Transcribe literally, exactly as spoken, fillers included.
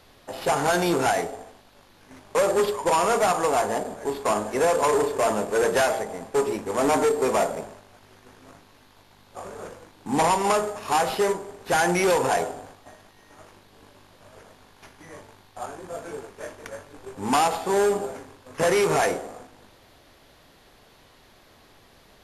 शाहानी भाई, और उस कॉर्नर पे आप लोग आ जाए, उस कॉर्नर इधर और उस कॉर्नर पे अगर जा सकें तो ठीक है, वरना फिर कोई बात नहीं। मोहम्मद हाशिम चांडियो भाई, मासूम थरी भाई,